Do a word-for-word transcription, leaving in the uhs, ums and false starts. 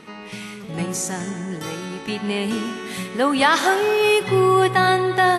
未曾離別你，路也許孤單得